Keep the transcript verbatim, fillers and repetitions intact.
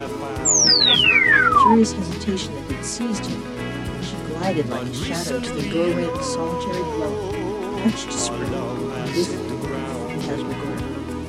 Curious hesitation that had seized him. She glided like a shadow to the doorway of the solitary dwelling, arched to spring, and listened to the phantasmagoria.